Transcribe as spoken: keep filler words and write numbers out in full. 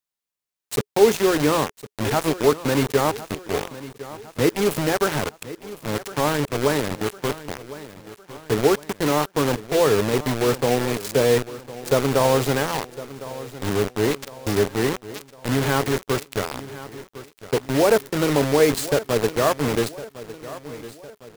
Suppose you're young and haven't worked many jobs before. Maybe you've never had it and are trying to land your first one. The work you can offer an employer may be worth only, say, seven dollars an hour. Do you agree? Do you agree? And you have your first job. But what if the minimum wage set by the government is